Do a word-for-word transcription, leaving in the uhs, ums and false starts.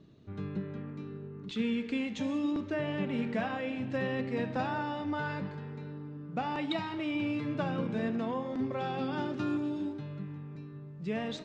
Txikitsuterik aitek eta amak, baianin dauden onbra du.